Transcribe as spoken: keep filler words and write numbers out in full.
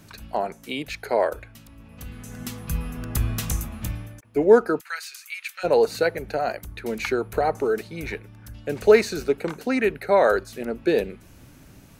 on each card. The worker presses each metal a second time to ensure proper adhesion and places the completed cards in a bin.